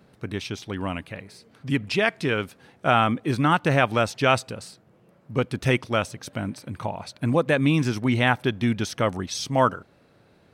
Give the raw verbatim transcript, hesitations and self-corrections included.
expeditiously run a case. The objective um, is not to have less justice, but to take less expense and cost. And what that means is we have to do discovery smarter.